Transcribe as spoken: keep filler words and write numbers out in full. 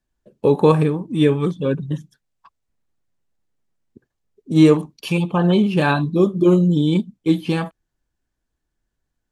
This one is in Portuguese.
ocorreu e eu vou ser honesto. E eu tinha planejado dormir, eu tinha